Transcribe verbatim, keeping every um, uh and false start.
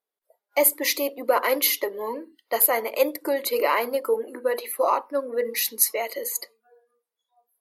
Es besteht Übereinstimmung, dass eine endgültige Einigung über die Verordnung wünschenswert ist.